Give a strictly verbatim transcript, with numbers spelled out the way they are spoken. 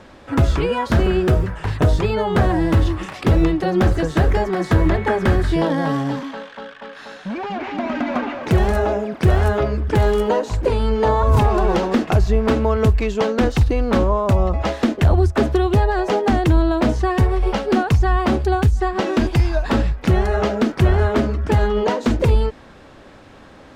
Así, así, así nomás, que mientras más te acercas más aumentas mi ansiedad. Plan, plan, clandestino, así mismo lo quiso el destino. No busques problemas donde no los hay, los hay, los hay.